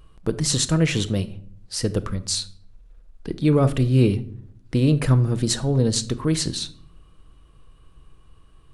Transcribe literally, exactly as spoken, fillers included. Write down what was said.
"But this astonishes me," said the prince, "that year after year the income of His Holiness decreases."